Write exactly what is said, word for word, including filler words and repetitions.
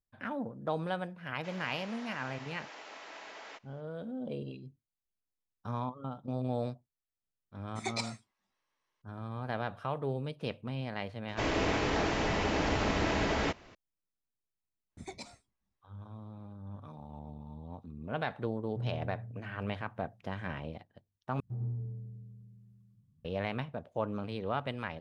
เอ้าดมแล้วมันหายไปไหนเนี่ยอะไรเงี้ยเอ้ยอ๋องงงๆอ๋ออ๋อแต่แบบเขาดูไม่เจ็บไม่อะไรใช่ไหมครับอ๋ออ๋ออืมแล้วแบบดูดูแผลแบบนานไหมครับแบบจะหายอะต้องไหมอะไรไหมแบบคนบางทีหรือว่าเป็นไหม